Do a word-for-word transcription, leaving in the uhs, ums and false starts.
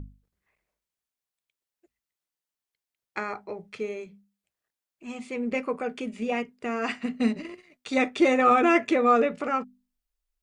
Ah, ok. Eh, se mi becco qualche zietta chiacchierona che vuole proprio.